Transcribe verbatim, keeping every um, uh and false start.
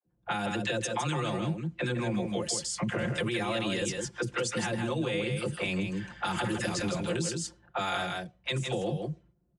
Uh, the debts on their own in the normal course. Okay. The reality is this person had no way of paying one hundred thousand dollars uh, in full